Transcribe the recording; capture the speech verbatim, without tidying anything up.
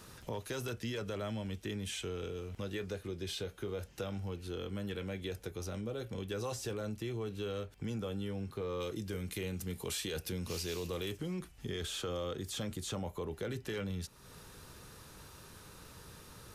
A kezdeti ijedelem, amit én is uh, nagy érdeklődéssel követtem, hogy uh, mennyire megijedtek az emberek, mert ugye ez azt jelenti, hogy uh, mindannyiunk uh, időnként, mikor sietünk, azért odalépünk, és uh, itt senkit sem akarok elítélni,